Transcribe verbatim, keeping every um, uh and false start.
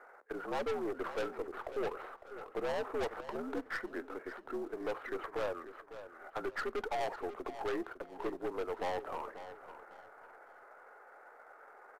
It is not only a defense of his course, but also a splendid tribute to his two illustrious friends, and a tribute also to the great and good women of all time.